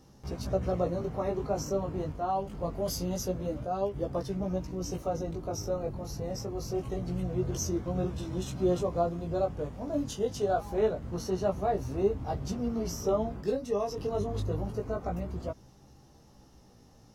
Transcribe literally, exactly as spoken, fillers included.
A gente está trabalhando com a educação ambiental, com a consciência ambiental, e a partir do momento que você faz a educação e a consciência, você tem diminuído esse número de lixo que é jogado no Igarapé. Quando a gente retirar a feira, você já vai ver a diminuição grandiosa que nós vamos ter. Vamos ter tratamento de